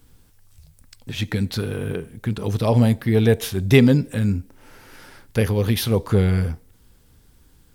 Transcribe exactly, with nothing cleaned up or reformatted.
Dus je kunt, uh, kunt over het algemeen kun je L E D dimmen. En tegenwoordig is er ook uh,